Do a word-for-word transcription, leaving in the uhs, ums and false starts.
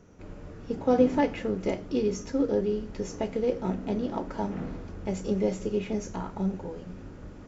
he qualified though that it is too early to speculate on any outcome as investigations are ongoing